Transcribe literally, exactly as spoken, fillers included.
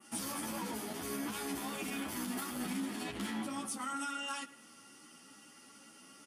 Don't turn the light.